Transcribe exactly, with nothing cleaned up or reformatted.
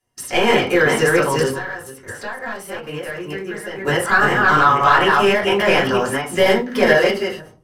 and irresistible desires. Start by saving thirty-three percent with time on all body care and candles. Then get a